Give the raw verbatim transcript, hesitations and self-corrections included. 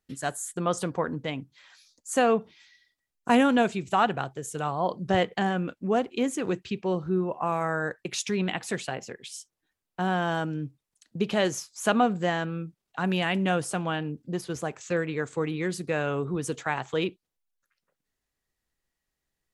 That's the most important thing. So I don't know if you've thought about this at all, but um, what is it with people who are extreme exercisers? Um, because some of them, I mean, I know someone, this was like thirty or forty years ago, who was a triathlete.